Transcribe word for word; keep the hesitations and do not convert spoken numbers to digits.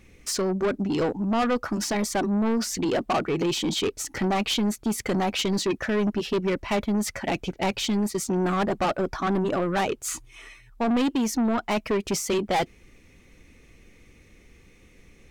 So what we moral concerns are mostly about relationships, connections, disconnections, recurring behavior patterns, collective actions. It's not about autonomy or rights. Or maybe it's more accurate to say that